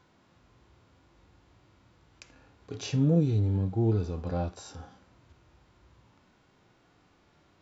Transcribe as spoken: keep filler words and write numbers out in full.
почему я не могу разобраться